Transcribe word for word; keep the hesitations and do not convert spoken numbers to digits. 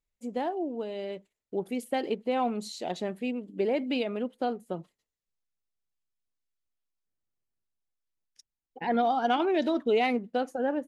ده و... وفي السلق بتاعه، مش عشان في بلاد بيعملوه بصلصة. انا انا عمري ما دوقته يعني بالصلصة ده، بس